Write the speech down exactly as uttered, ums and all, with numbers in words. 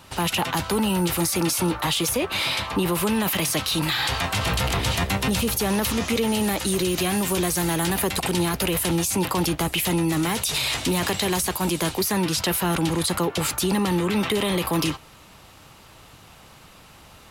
faritra ataony nivon'ny semisy ny H E C ny vovonina firaisan-kina. Ny fifidianana filoham-pirenena ireriany no voalazana lana fa tokony ato rehefa nisy ny candidat mpifaninana maty miakatra lasa candidat kosa ny lisitra faharoa mirotsaka ho fidiana manolo ny toeran'ilay candidat